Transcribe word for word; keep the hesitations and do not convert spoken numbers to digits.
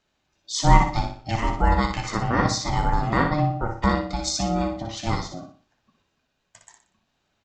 Suerte y recuerda que jamás celebró nada importante sin entusiasmo.